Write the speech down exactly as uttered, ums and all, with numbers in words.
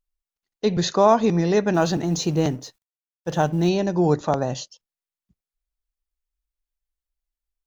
Ik beskoattelje myn libben as in ynsidint, it hat nearne goed foar west.